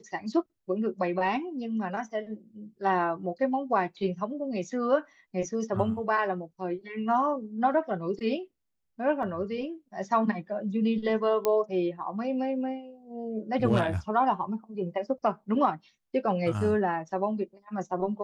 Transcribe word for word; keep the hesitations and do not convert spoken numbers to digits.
sản xuất, vẫn được bày bán, nhưng mà nó sẽ là một cái món quà truyền thống của ngày xưa á. Ngày xưa xà bông Ừ. Boba là một thời gian nó nó rất là nổi tiếng, nó rất là nổi tiếng. À, sau này có Unilever vô thì họ mới mới mới nói chung Mua lại là à? sau đó là họ mới không dừng sản xuất thôi, đúng rồi. Chứ còn ngày xưa À. là xà bông Việt Nam và xà bông